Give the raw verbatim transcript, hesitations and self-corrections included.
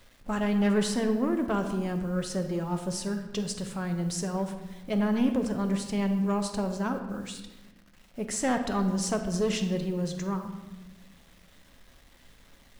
But I never said a word about the Emperor, said the officer, justifying himself, and unable to understand Rostov's outburst, except on the supposition that he was drunk.